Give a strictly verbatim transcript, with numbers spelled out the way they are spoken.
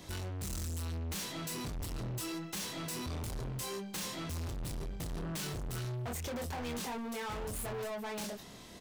Od kiedy pamiętam, miałam zamiłowanie do